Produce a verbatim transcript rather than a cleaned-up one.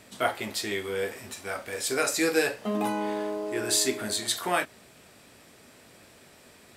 back into uh, into that bit. So that's the other the other sequence. It's quite